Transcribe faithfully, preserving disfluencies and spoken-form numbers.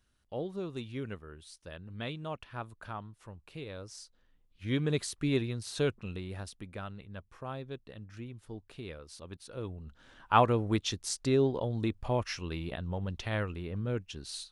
Although the universe, then, may not have come from chaos, human experience certainly has begun in a private and dreamful chaos of its own, out of which it still only partially and momentarily emerges.